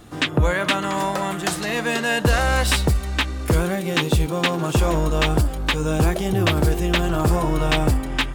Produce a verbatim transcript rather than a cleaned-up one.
Worry about no, I'm just living the dash. Girl, I get a chip up on my shoulder. Feel that I can do everything when I hold her.